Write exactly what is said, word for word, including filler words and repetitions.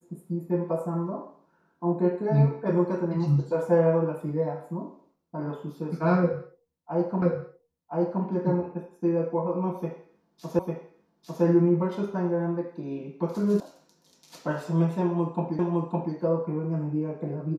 que sí estén pasando, aunque creo que nunca tenemos que estar cerrados las ideas, ¿no? A los sucesos. Claro. Ahí, com- ahí completamente estoy de acuerdo, no sé, o sea, o sea, el universo es tan grande que, pues, parece me hace muy complicado, muy complicado que vengan y digan que la vida